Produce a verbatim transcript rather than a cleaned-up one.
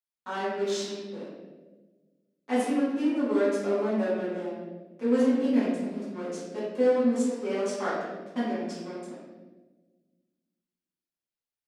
I wish you could." As he repeated the words over and over again, there was an eagerness in his voice that filled Missus Dale's heart with tenderness towards him.